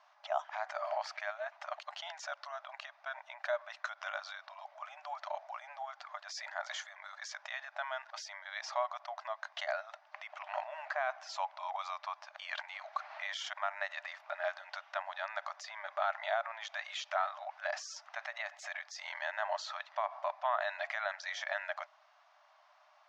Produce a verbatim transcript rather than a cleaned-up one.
Ja. Hát az kellett, a kényszer tulajdonképpen inkább egy kötelező dologból indult, abból indult, hogy a Színház és Filmművészeti Egyetemen a színművész hallgatóknak kell diplomamunkát, szakdolgozatot írniuk. És már negyed évben eldöntöttem, hogy annak a címe bármi áron is, de istálló lesz. Tehát egy egyszerű címe, nem az, hogy pa, pa, pa, ennek elemzése, ennek a